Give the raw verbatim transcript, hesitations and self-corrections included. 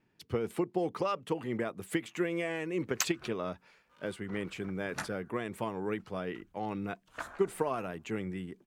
Perth Football Club, talking about the fixturing and in particular, as we mentioned, that uh, grand final replay on Good Friday during the